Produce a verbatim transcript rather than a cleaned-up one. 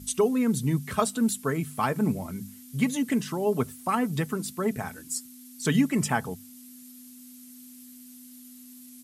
Stolium's new Custom Spray five in one gives you control with five different spray patterns, so you can tackle